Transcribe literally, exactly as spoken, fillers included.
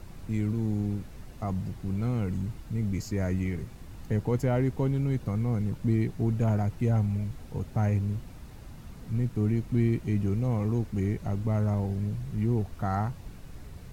irú àbùkù náà rí nígbésí ayé rẹ̀. Ẹ̀kọ́ tí a rí kọ́ nínú ìtàn náà ni pé ó dára kí a mọ ọ̀tá ẹni, nítorí pé ejò náà rò pé agbára òun yóò ká